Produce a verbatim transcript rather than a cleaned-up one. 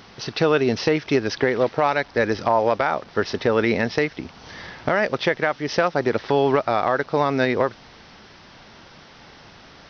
versatility and safety of this great little product that is all about versatility and safety. Alright, well check it out for yourself. I did a full uh, article on the Orbit